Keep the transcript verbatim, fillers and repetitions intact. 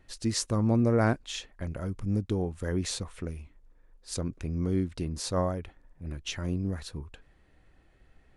his thumb on the latch and opened the door very softly. Something moved inside and a chain rattled.